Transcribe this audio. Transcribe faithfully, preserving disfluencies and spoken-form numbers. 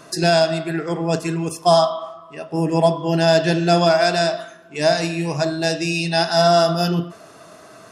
الإسلام بالعروة الوثقى. يقول ربنا جل وعلا: يا أيها الذين آمنوا